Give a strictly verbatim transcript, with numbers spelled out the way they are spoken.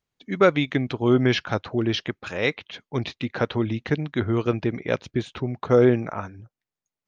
Überwiegend römisch-katholisch geprägt und die Katholiken gehören dem Erzbistum Köln an.